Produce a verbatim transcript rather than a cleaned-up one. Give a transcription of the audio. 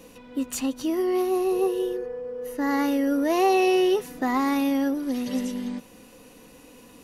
You take your aim, fire away, fire away.